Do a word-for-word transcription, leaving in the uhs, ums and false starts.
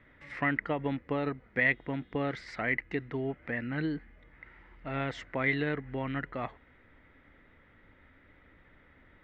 front का bumper, back bumper, side के दो पैनल, स्पॉइलर, बोनट का